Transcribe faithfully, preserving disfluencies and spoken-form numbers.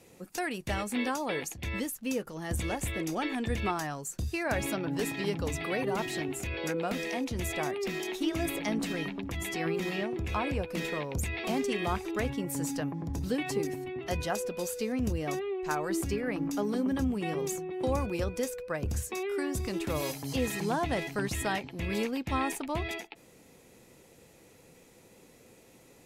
With thirty thousand dollars. This vehicle has less than one hundred miles. Here are some of this vehicle's great options: remote engine start, keyless entry, steering wheel audio controls, anti-lock braking system, Bluetooth, adjustable steering wheel, power steering, aluminum wheels, four-wheel disc brakes, cruise control. Is love at first sight really possible?